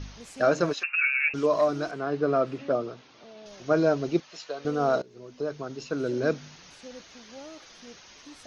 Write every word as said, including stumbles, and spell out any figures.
يعني مثلا مش اللي هو اه لا انا عايز العب دي فعلا، ولا ما جبتش لان انا زي ما قلت لك ما عنديش الا اللاب.